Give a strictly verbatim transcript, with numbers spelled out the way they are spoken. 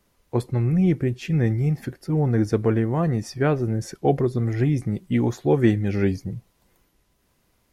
Основные причины неинфекционных заболеваний связаны с образом жизни и условиями жизни.